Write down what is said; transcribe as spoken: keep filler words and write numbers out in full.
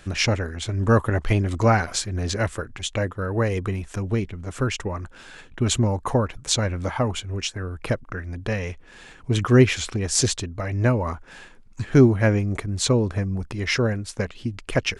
the shutters and broken a pane of glass in his effort to stagger away beneath the weight of the first one to a small court at the side of the house in which they were kept during the day, was graciously assisted by Noah, who, having consoled him with the assurance that he'd catch it